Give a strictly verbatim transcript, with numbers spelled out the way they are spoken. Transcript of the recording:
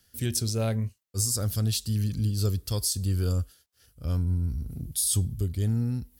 viel zu sagen. Es ist einfach nicht die Lisa Vitozzi, die wir ähm, zu Beginn